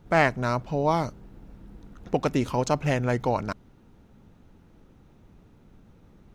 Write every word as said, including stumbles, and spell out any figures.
แปลกนะเพราะว่าปกติเขาจะแพลนอะไรก่อนนะ